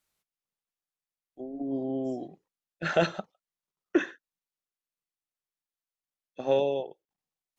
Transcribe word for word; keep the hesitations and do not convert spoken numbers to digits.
오. 어.